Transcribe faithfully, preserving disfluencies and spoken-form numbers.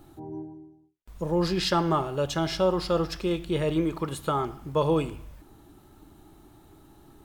ڕۆژی شەممە لە چەند شار و شارۆچکەیەکی هەرێمی کوردستان بەهۆی